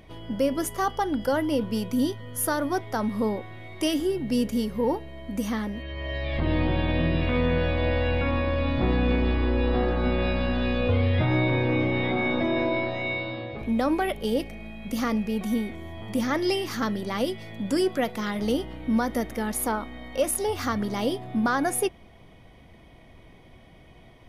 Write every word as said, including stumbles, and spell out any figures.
व्यवस्थापन गर्ने विधि सर्वोत्तम हो, त्यही विधि हो ध्यान। नम्बर एक, ध्यान विधि। ध्यानले हामीलाई दुई प्रकारले मद्दत गर्छ। यसले हामीलाई मानसिक